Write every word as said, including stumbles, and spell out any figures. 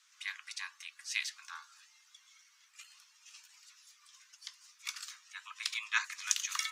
biar lebih cantik. Sih sebentar, biar lebih indah gitu loh cuy.